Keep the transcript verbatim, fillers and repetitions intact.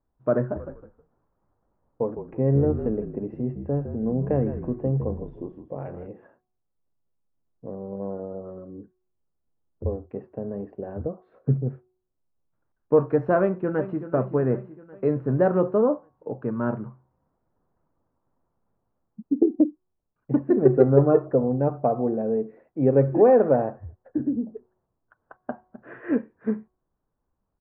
Pareja. ¿Por qué los electricistas nunca discuten con sus parejas? Um, ¿Porque están aislados? Porque saben que una chispa puede encenderlo todo o quemarlo. Este me sonó más como una fábula de... Y recuerda...